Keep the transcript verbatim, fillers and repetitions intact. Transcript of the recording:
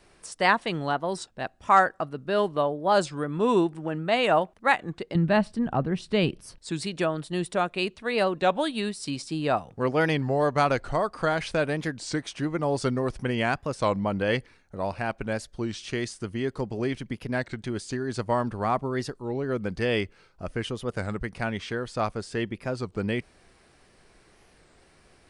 staffing levels. That part of the bill, though, was removed when Mayo threatened to invest in other states. Susie Jones, News Talk eight thirty W C C O. We're learning more about a car crash that injured six juveniles in North Minneapolis on Monday. It all happened as police chased the vehicle believed to be connected to a series of armed robberies earlier in the day. Officials with the Hennepin County Sheriff's Office say because of the nature